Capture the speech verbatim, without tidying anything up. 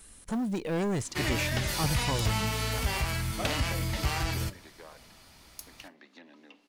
Some of the earliest editions are the following.